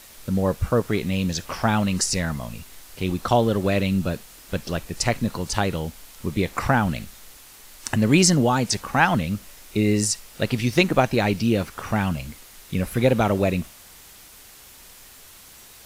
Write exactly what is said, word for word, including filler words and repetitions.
the more appropriate name is a crowning ceremony. Okay, we call it a wedding, but, but like the technical title would be a crowning. And the reason why it's a crowning is, like, if you think about the idea of crowning, you know, forget about a wedding